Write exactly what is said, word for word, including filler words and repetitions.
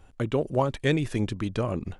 I don't want anything to be done.